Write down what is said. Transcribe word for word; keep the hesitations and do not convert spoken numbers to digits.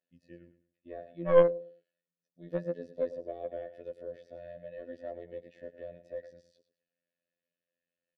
Yeah, you know, we visited this place a while back for the first time, and every time we make a trip down to Texas,